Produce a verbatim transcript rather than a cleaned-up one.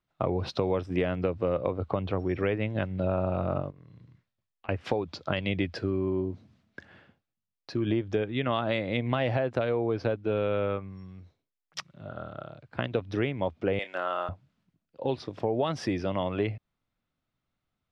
I was towards the end of a, of a contract with Reading, and uh, I thought I needed to to leave the. You know, I, in my head, I always had the um, uh, kind of dream of playing, uh, also for one season only.